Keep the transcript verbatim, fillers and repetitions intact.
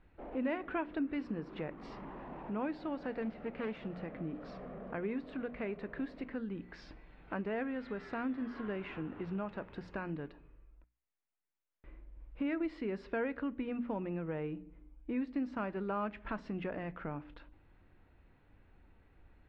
In aircraft and business jets, noise source identification techniques are used to locate acoustical leaks and areas where sound insulation is not up to standard. Here we see a spherical beamforming array used inside a large passenger aircraft.